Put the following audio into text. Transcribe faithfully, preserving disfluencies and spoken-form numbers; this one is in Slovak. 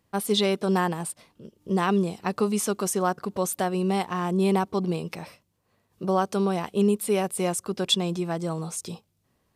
Asi, že je to na nás, na mne, ako vysoko si latku postavíme a nie na podmienkach. Bola to moja iniciácia skutočnej divadelnosti.